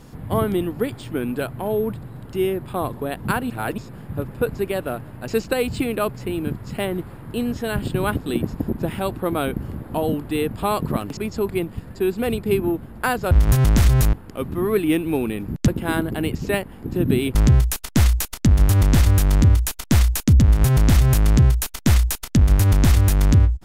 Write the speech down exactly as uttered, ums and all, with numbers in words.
I'm in Richmond at Old Deer Park, where Adidas have put together a So Stay Tuned Up team of ten international athletes to help promote Old Deer Park Run. I'll be talking to as many people as I... A brilliant morning I can, and it's set to be...